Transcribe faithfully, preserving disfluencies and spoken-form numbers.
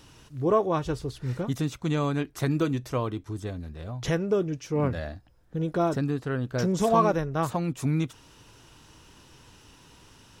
뭐라고 하셨었습니까? 이천십구 년을 젠더 뉴트럴이 부제였는데요. 젠더 뉴트럴. 네. 그러니까 젠더 뉴트럴이니까 중성화가 성, 된다. 성 중립